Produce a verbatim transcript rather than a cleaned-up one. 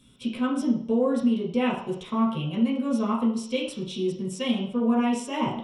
She comes and bores me to death with talking and then goes off and mistakes what she has been saying for what I said.